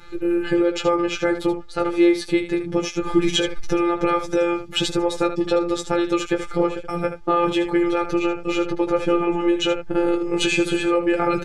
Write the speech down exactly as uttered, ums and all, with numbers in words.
Chyba trzeba mieszkańców starowiejskiej, tych bocznych uliczek, które naprawdę przez ten ostatni czas dostali troszkę w kość, ale no, dziękuję im za to, że, że to potrafią rozumieć, że, że się coś robi, ale